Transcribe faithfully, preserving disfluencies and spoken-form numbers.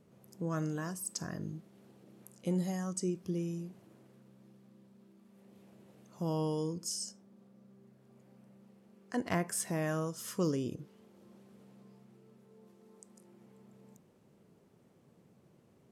One last time. Inhale deeply. Hold. And exhale fully.